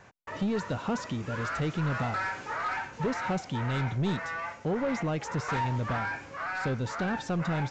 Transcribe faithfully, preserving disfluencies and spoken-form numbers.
He is the husky that is taking a bath. This husky named Meat always likes to sing in the bath, so the staff sometimes